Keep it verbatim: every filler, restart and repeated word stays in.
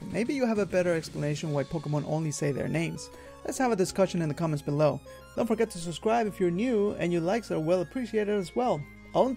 Maybe you have a better explanation why Pokemon only say their names. Let's have a discussion in the comments below. Don't forget to subscribe if you're new, and your likes are well appreciated as well. On